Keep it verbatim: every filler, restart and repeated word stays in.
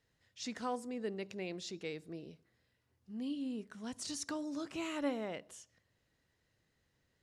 She calls me the nickname she gave me. Neek, let's just go look at it.